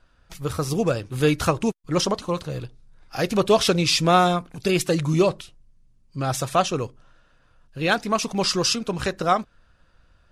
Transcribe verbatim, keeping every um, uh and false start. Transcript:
וחזרו בהם, והתחרטו. לא שמעתי קולות כאלה. הייתי בטוח שאני אשמע יותר הסתייגויות מהשפה שלו. ראיינתי משהו כמו שלושים תומכי טראמפ,